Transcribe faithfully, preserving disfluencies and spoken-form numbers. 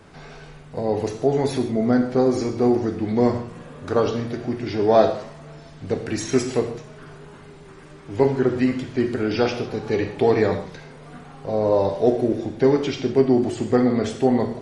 Възползвам се от момента, за да уведома гражданите, които желаят да присъстват в градинките и прилежащата територия около хотела, че ще бъде обособено место, на